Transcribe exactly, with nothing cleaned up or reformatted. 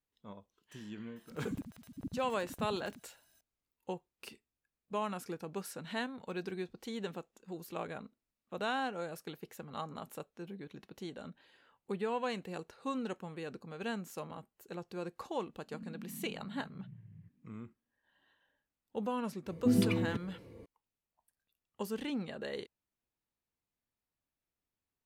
Ja, tio minuter. Jag var i stallet och barnen skulle ta bussen hem och det drog ut på tiden för att hovslagaren var där och jag skulle fixa med något annat så att det drog ut lite på tiden. Och jag var inte helt hundra på om vi hade kommit överens om att, eller att du hade koll på att jag kunde bli sen hem. Mm. Och barnen skulle ta bussen hem och så ringer jag dig.